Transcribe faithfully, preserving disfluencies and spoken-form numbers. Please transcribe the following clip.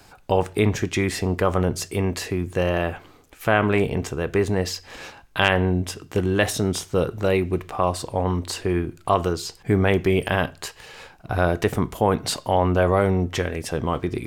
of introducing governance into their family, into their business, and the lessons that they would pass on to others who may be at uh, different points on their own journey. So it might be that